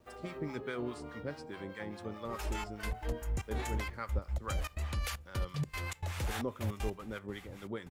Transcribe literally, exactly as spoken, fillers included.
keeping the Bills competitive in games when last season they didn't really have that threat. Um, they were knocking on the door but never really getting the win.